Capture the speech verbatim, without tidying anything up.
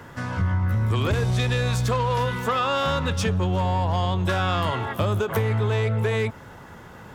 The legend is told from the Chippewa on down of the big lake they